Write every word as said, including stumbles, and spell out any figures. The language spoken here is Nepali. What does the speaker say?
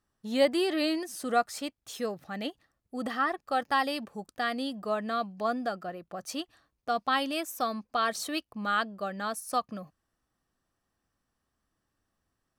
यदि ऋण सुरक्षित थियो भने, उधारकर्ताले भुक्तानी गर्न बन्द गरेपछि तपाईँले संपार्श्विक माग गर्न सक्नु।